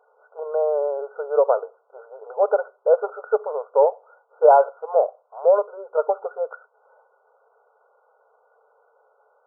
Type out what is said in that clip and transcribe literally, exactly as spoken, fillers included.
στο Eurovalid. Τις λιγότερες έφταξαν σε ποσοστό σε αριθμό. Μόνο τριακόσιες είκοσι έξι.